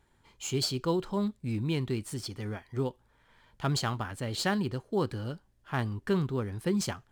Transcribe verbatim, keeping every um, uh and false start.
学习沟通与面对自己的软弱。他们想把在山里的获得和更多人分享，